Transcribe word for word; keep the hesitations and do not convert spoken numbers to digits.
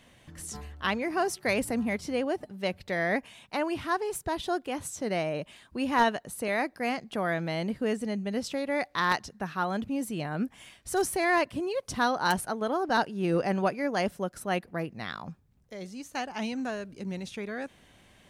I'm your host, Grace. I'm here today with Victor, and we have a special guest today. We have Sarah Grant Joraman, who is an administrator at the Holland Museum. So Sarah, can you tell us a little about you and what your life looks like right now? As you said, I am the administrator